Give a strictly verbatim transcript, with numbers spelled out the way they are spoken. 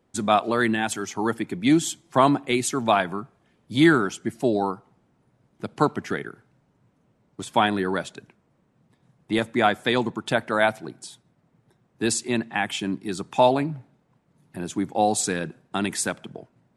about Larry Nassar's horrific abuse from a survivor years before the perpetrator was finally arrested. The F B I failed to protect our athletes. This inaction is appalling and, as we've all said, unacceptable.